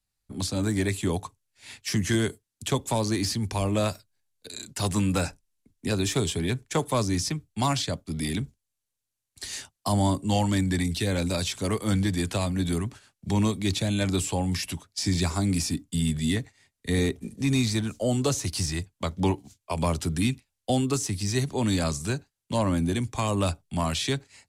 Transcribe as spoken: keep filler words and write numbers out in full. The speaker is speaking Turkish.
yapmasına da gerek yok. Çünkü çok fazla isim parla e, tadında, ya da şöyle söyleyeyim, çok fazla isim marş yaptı diyelim. Ama Norm Ender'inki herhalde açık ara önde diye tahmin ediyorum. Bunu geçenlerde sormuştuk, sizce hangisi iyi diye. E, dinleyicilerin onda sekizi, bak bu abartı değil, onda sekizi hep onu yazdı. Norm Ender'in Parla Marşı.